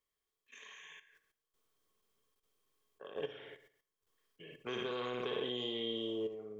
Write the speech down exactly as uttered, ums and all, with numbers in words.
Literalmente, y